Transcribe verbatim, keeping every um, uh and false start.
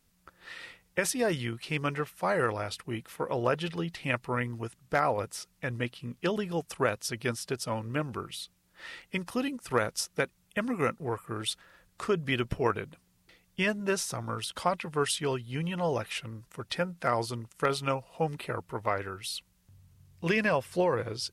S E I U came under fire last week for allegedly tampering with ballots and making illegal threats against its own members, including threats that immigrant workers could be deported. In this summer's controversial union election for ten thousand Fresno home care providers. Leonel Flores,